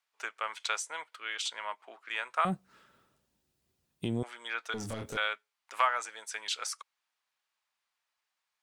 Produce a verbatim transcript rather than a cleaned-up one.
typem wczesnym, który jeszcze nie ma pół klienta i mówi mi, że to jest warte dwa razy więcej niż Escort.